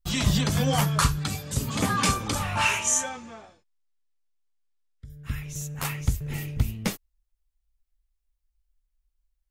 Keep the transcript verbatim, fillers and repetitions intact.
Ice. Ice, ice, baby.